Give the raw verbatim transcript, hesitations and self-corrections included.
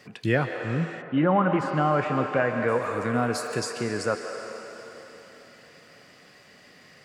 Yeah. Mm-hmm. You don't want to be snobbish and look back and go, oh, they're not as sophisticated as us.